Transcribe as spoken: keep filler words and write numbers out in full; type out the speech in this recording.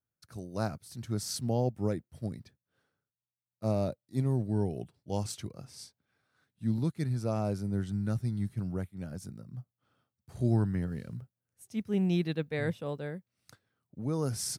collapsed into a small bright point. Uh, inner world lost to us. You look at his eyes and there's nothing you can recognize in them. Poor Miriam. Steeply needed a bare shoulder. Willis